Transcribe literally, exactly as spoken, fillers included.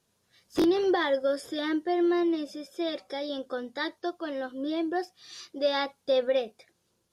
Sin embargo, Sean permanece cerca y en contacto con los miembros de Attebred.